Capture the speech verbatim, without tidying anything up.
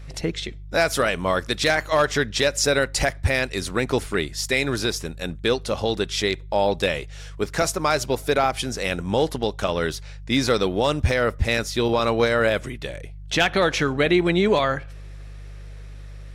it takes you. That's right, Mark. The Jack Archer Jet Setter Tech Pant is wrinkle-free, stain-resistant, and built to hold its shape all day. With customizable fit options and multiple colors, these are the one pair of pants you'll want to wear every day. Jack Archer, ready when you are.